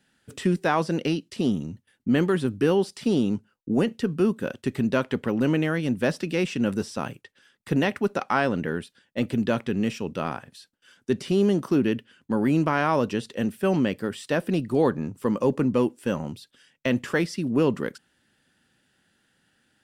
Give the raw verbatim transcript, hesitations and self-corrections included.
of two thousand eighteen, members of Bill's team went to Bucca to conduct a preliminary investigation of the site, connect with the islanders, and conduct initial dives. The team included marine biologist and filmmaker Stephanie Gordon from Open Boat Films and Tracy Wildricks.